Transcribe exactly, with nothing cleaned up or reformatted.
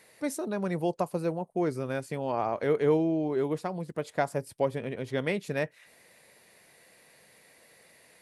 Pensando, né, mano, em voltar a fazer alguma coisa, né? Assim, ó, eu, eu, eu gostava muito de praticar certo esporte an- antigamente, né?